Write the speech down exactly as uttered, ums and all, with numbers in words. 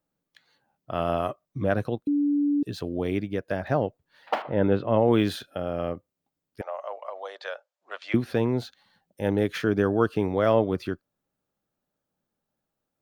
Uh, medical is a way to get that help, and there's always, uh, you know, a, a way to review things and make sure they're working well with your